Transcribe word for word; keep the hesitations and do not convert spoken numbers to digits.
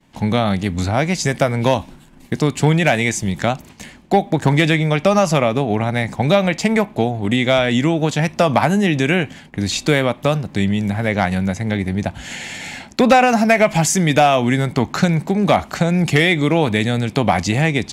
건강하게 무사하게 지냈다는 거, 또 좋은 일 아니겠습니까? 꼭 뭐 경제적인 걸 떠나서라도 올 한 해 건강을 챙겼고 우리가 이루고자 했던 많은 일들을 그래도 시도해봤던 또 의미 있는 한 해가 아니었나 생각이 됩니다. 또 다른 한 해가 밝습니다. 우리는 또 큰 꿈과 큰 계획으로 내년을 또 맞이해야겠죠.